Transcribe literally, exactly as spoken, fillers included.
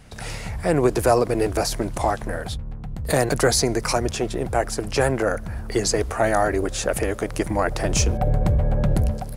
and with development investment partners. And addressing the climate change impacts of gender is a priority which F A O could give more attention.